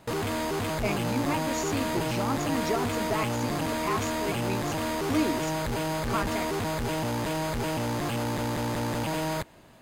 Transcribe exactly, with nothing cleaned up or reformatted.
and you have received the Johnson and Johnson vaccine in the past three weeks, please contact me.